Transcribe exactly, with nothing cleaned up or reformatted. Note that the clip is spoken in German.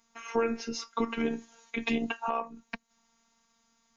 Francis Godwin gedient haben.